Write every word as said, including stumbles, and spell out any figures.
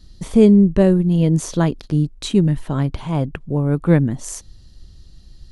The thin, bony and slightly tumefied head wore a grimace.